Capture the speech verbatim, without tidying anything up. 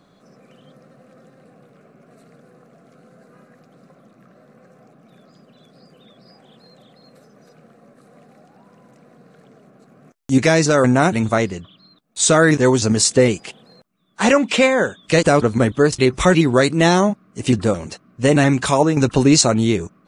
You guys are not invited. Sorry, there was a mistake. I don't care. Get out of my birthday party right now. If you don't, then I'm calling the police on you.